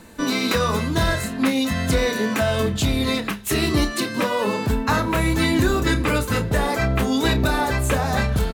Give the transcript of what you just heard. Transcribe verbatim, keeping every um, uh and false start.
Ее нас метели научили ценить тепло, а мы не любим просто так улыбаться.